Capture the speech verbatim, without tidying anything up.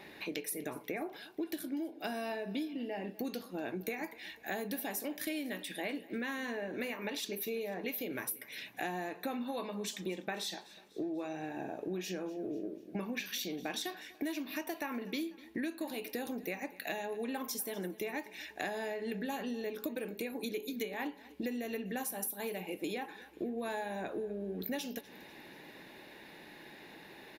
l'excédent تاعو وتخدموا به البودر نتاعك دو فاسون تري ناتوريل ما ما يعملش ليفي ليفي ماسك كوم هو ماهوش كبير برشا وماهوش خشين برشا تنجم حتى تعمل به لو كوريكتور نتاعك والانتيستيرن نتاعك الكبر نتاعو الى ايديال للبلاصه الصغيره هذيا وتنجم